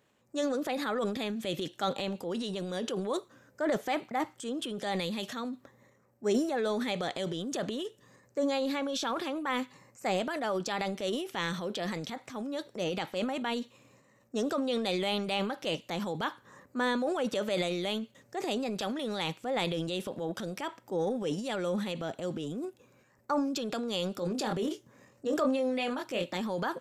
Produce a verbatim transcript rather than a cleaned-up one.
Nhưng vẫn phải thảo luận thêm về việc con em của di dân mới Trung Quốc có được phép đáp chuyến chuyên cơ này hay không. Quỹ giao lưu hai bờ eo biển cho biết, từ ngày hai mươi sáu tháng ba sẽ bắt đầu cho đăng ký và hỗ trợ hành khách thống nhất để đặt vé máy bay. Những công nhân Đài Loan đang mắc kẹt tại Hồ Bắc mà muốn quay trở về Đài Loan có thể nhanh chóng liên lạc với lại đường dây phục vụ khẩn cấp của Quỹ giao lưu hai bờ eo biển. Ông Trần Tông Ngạn cũng cho biết, những công nhân đang mắc kẹt tại Hồ Bắc